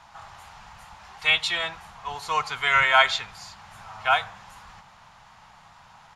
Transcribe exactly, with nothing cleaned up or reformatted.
tension, all sorts of variations. Okay.